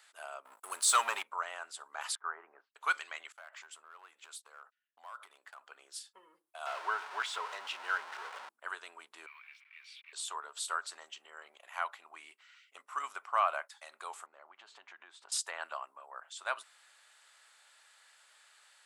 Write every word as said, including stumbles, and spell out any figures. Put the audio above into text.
Um, when so many brands are masquerading as equipment manufacturers and really just their marketing companies, mm. uh, we're we're so engineering driven. Everything we do is, is, is sort of starts in engineering, and how can we improve the product and go from there. We just introduced a stand-on mower, so that was